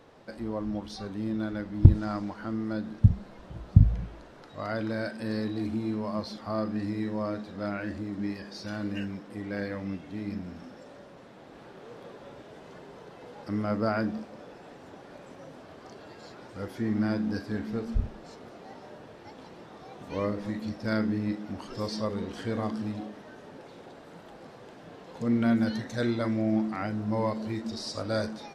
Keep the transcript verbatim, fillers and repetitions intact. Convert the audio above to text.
والمرسلين نبينا محمد وعلى آله وأصحابه وأتباعه بإحسان إلى يوم الدين. أما بعد، ففي مادة الفقه وفي كتاب مختصر الخرقي كنا نتكلم عن مواقيت الصلاة.